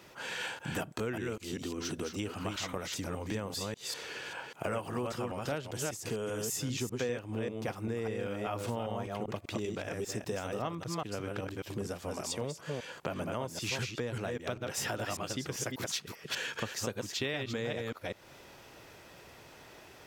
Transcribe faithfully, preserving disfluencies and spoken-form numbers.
d'Apple, qui, je dois dire, marche relativement bien aussi. Alors l'autre avantage, bah, c'est que si je perds mon carnet euh, avant avec le papier, bah, c'était un drame parce que j'avais perdu toutes mes informations. Bah, maintenant, si je perds l'iPad, bah, c'est un drame aussi parce que ça coûte cher. Parce que ça coûte cher, mais